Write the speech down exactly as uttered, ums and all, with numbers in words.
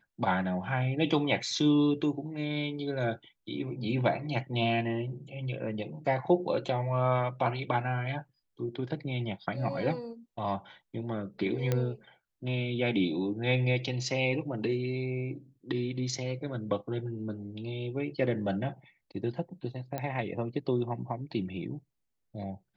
Bài nào hay? Nói chung nhạc xưa tôi cũng nghe, như là dĩ, dĩ vãng nhạc nhà này, như là những ca khúc ở trong uh, Paris by Night á. Tôi tôi thích nghe nhạc phải ngỏi lắm. Ừ. Ờ, nhưng mà kiểu như Ừ. nghe giai điệu, nghe nghe trên xe lúc mình đi đi đi xe, cái mình bật lên mình, mình nghe với gia đình mình á, thì tôi thích, tôi sẽ thấy hay vậy thôi, chứ tôi không không tìm hiểu. Ờ.